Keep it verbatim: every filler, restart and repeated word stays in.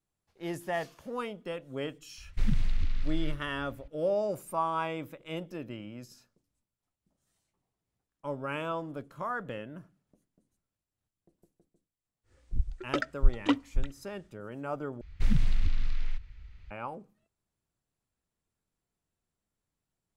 is that point at which we have all five entities around the carbon at the reaction center. In other words,